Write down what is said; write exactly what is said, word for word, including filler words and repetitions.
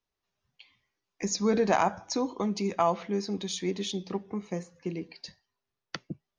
Es wurde der Abzug und die Auflösung der schwedischen Truppen festgelegt.